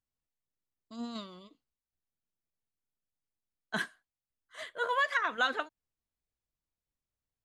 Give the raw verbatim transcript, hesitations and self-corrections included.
อืมแล้วเขามาถามเราทำ